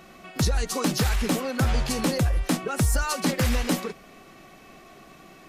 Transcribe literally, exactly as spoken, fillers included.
जाए कोई जाके हुण ना मिकी ले दस साल जेड़े मैंने